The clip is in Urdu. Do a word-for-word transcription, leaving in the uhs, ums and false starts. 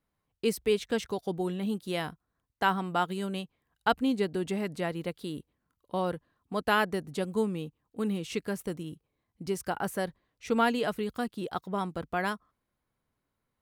اس پیشکش کو قبول نہیں کیا تاہم باغیوں نے اپنی جدوجہد جاری رکھی اور متعدد جنگوں میں انہیں شکست دی جس کا اثر شمالی افریقہ کی اقوام پر پڑا۔